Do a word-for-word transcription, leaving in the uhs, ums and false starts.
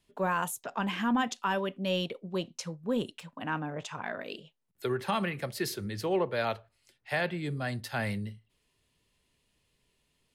grasp on how much I would need week to week when I'm a retiree. The retirement income system is all about how do you maintain